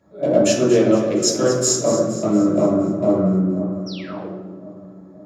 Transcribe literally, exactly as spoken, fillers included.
I'm sure they're not experts on on on on